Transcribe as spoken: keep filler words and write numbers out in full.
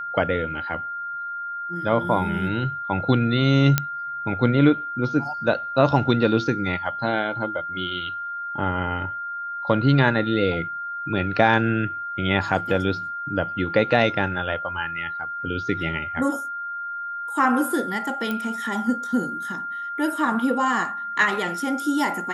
กว่าเดิมอะครับอืแล้วของมของคุณนี่ของคุณนี่รู้รู้สึกแล้วแล้วของคุณจะรู้สึกไงครับถ้าถ้าแบบมีอ่าคนที่งานอดิเรกเหมือนกันอย่างเงี้ยครับจะรู้สึกแบบอยู่ใกล้ๆกันอะไรประมาณเนี้ยครับจะรู้สึกยังไงครับรู้ ความรู้สึกน่าจะเป็นคล้ายๆฮึกเหิมค่ะด้วยความที่ว่าอ่าอย่างเช่นที่อยากจะไป